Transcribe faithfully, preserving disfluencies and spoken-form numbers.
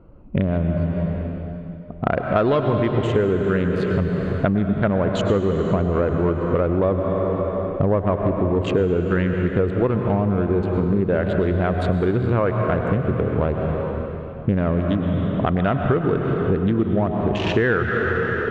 And I, I love when people share their dreams. I'm, I'm even kind of like struggling to find the right words, but I love I love how people will share their dreams, because what an honor it is for me to actually have somebody. This is how I, I think of it. Like, you know, you, I mean, I'm privileged that you would want to share